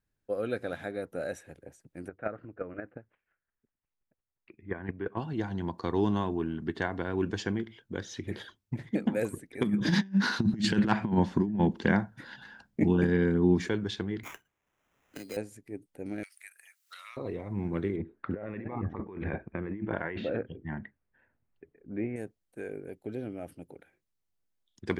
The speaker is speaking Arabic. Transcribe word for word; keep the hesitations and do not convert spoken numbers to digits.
واقول لك على حاجه اسهل اسهل، انت تعرف مكوناتها؟ يعني ب... اه يعني مكرونة والبتاع بقى والبشاميل بس كده. بس كده. وشوية لحمة مفرومة وبتاع و- وشوية بشاميل. بس كده تمام. اه يا عم امال ايه، لا انا دي بعرف اكلها، انا دي بقى عيش بقى يعني. ديت آه، كلنا بنعرف ناكلها. انت